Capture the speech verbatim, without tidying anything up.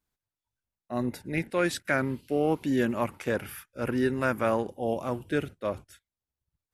Ond nid oes gan bob un o'r cyrff yr un lefel o awdurdod.